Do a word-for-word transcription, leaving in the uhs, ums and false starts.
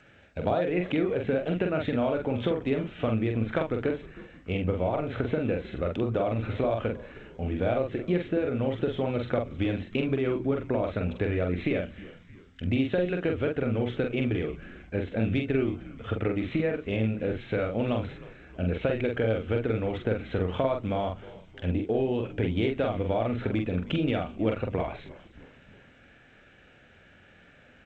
BioRescue is 'n internasionale konsortium van wetenskaplikes en bewaringsgesindes wat ook daarin geslaag het om die wêreld se eerste renosterswangerskap weens embryo-oorplasing te realiseer. Die suidelike wit renoster embryo is in vitro geproduseer en is uh, onlangs in 'n suidelike wit renoster surrogaatma in die Ol Pejeta bewaringsgebied in Kenia oorgeplaas.